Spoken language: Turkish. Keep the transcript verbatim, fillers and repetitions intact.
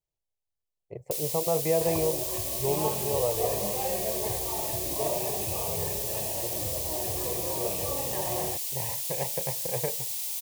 İnsa- İnsanlar bir yerden yol, yolunu buluyorlar yani.